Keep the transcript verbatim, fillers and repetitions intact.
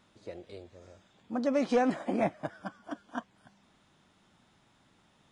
เขียนเองใช่ไหมครับมันจะไม่เขียนไง